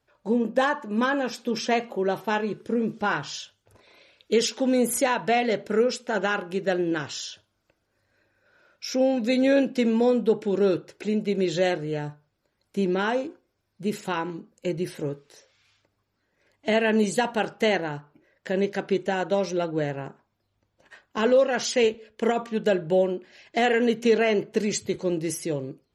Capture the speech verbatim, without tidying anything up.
Gundat mana stu secolo a fare i primi passi e scominciare belle presto ad arghi del nas. Sono venuti in mondo purut, plin di miseria, di mai, di fam e di frut. Era nisa per terra che ne capita addosso la guerra. Allora se, proprio dal bon, erano tirenti tristi condizioni.